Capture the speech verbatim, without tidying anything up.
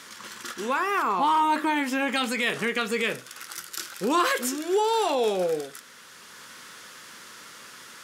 Wow. Oh my God, here it comes again. Here it comes again. What? Whoa.